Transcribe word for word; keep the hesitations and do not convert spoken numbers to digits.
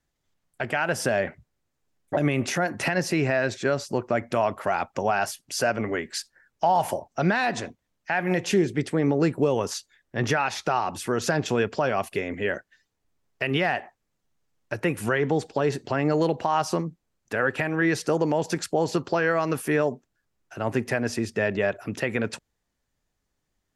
I gotta say, I mean, Trent, Tennessee has just looked like dog crap the last seven weeks. Awful. Imagine having to choose between Malik Willis and Josh Dobbs for essentially a playoff game here. And yet, I think Vrabel's play, playing a little possum. Derrick Henry is still the most explosive player on the field. I don't think Tennessee's dead yet. I'm taking a